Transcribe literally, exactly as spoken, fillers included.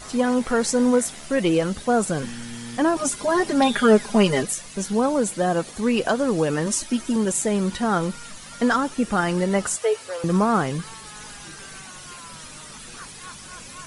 The young person was pretty and pleasant, and I was glad to make her acquaintance, as well as that of three other women speaking the same tongue and occupying the next stateroom to mine.